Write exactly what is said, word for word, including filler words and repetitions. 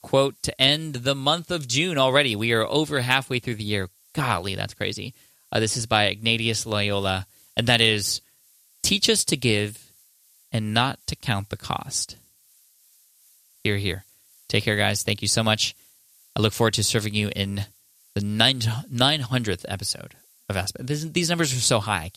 quote, to end the month of June already. We are over halfway through the year. Golly, that's crazy. Uh, this is by Ignatius Loyola, and that is, teach us to give and not to count the cost. Hear, hear. Take care, guys. Thank you so much. I look forward to serving you in the nine hundredth episode of Ask. These numbers are so high.